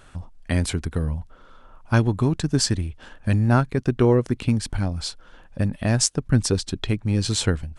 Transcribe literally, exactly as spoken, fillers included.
answered the girl. "I will go to the city and knock at the door of the king's palace, and ask the princess to take me as a servant.